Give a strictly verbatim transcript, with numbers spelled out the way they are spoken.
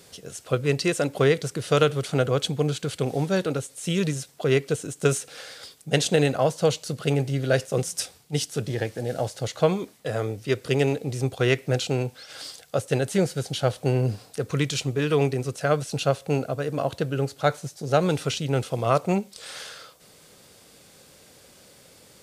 Das PolBNT ist ein Projekt, das gefördert wird von der Deutschen Bundesstiftung Umwelt. Und das Ziel dieses Projektes ist es, Menschen in den Austausch zu bringen, die vielleicht sonst nicht so direkt in den Austausch kommen. Ähm, wir bringen in diesem Projekt Menschen aus den Erziehungswissenschaften, der politischen Bildung, den Sozialwissenschaften, aber eben auch der Bildungspraxis zusammen in verschiedenen Formaten.